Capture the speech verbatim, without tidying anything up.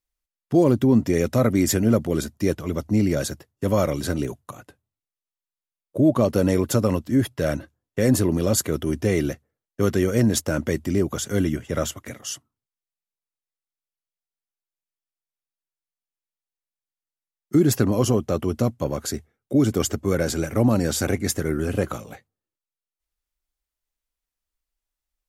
Puoli tuntia ja Tarviision yläpuoliset tiet olivat niljaiset ja vaarallisen liukkaat. Kuukauteen ei ollut satanut yhtään ja ensilumi laskeutui teille, joita jo ennestään peitti liukas öljy- ja rasvakerros. Yhdistelmä osoittautui tappavaksi kuusitoistapyöräiselle Romaniassa rekisteröidylle rekalle.